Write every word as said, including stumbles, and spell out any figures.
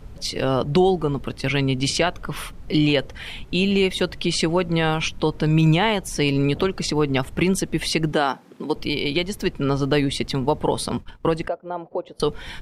долго, на протяжении десятков лет? Или все-таки сегодня что-то меняется, или не только сегодня, а в принципе всегда? Вот я действительно задаюсь этим вопросом. Вроде как нам хочется